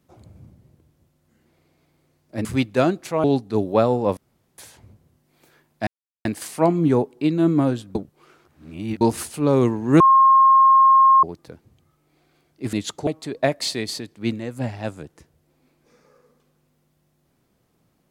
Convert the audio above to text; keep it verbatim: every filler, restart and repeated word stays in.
And if we don't try to hold the well of life, and, and from your innermost it will flow rivers of water. If it's quite to access it, we never have it.